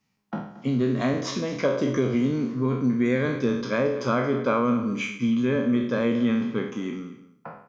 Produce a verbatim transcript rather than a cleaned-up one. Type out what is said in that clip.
In den einzelnen Kategorien wurden während der drei Tage dauernden Spiele Medaillen vergeben.